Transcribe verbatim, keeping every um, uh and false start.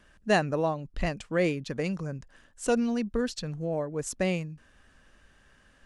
Then the long-pent rage of England suddenly burst in war with Spain.